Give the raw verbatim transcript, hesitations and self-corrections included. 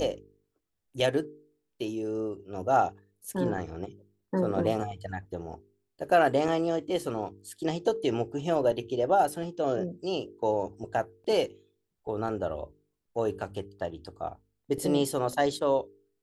やるっていうのが好きなんよね、うん、その恋愛じゃなくても。だから恋愛においてその好きな人っていう目標ができれば、その人にこう向かってこうなんだろう追いかけたりとか、別にその最初